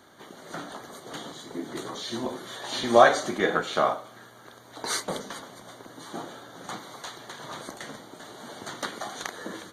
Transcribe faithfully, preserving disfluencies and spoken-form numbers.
She, she likes to get her shot.